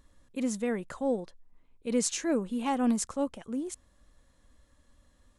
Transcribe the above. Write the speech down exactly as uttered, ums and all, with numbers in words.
It is very cold. It is true he had on his cloak at least.